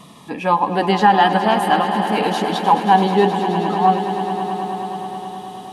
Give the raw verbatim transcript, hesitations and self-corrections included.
Genre, bah déjà l'adresse, alors que j'étais en plein milieu d'une grande